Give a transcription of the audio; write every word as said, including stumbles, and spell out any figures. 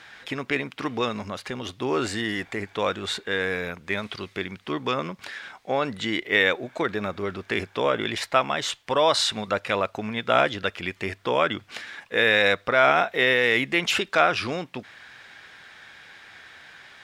Aqui no perímetro urbano, nós temos doze territórios é, dentro do perímetro urbano, onde é, o coordenador do território ele está mais próximo daquela comunidade, daquele território, é, para é, identificar junto